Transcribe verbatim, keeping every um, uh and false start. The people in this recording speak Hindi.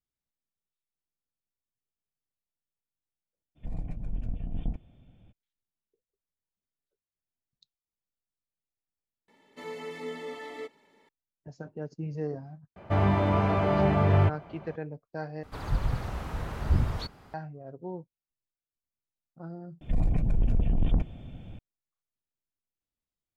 ऐसा क्या चीज है यार जो मेरे नाक की तरह लगता है? क्या है यार वो? आ,